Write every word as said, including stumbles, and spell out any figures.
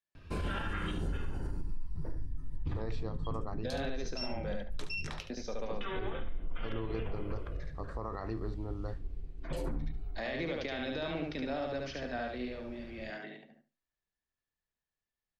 ماشي هتفرج عليه. ده انا لسه سامعه امبارح لسه طازه. حلو جدا ده هتفرج عليه باذن الله. هيعجبك يعني، ده ممكن ده ده مشاهد عليه يوميا يعني.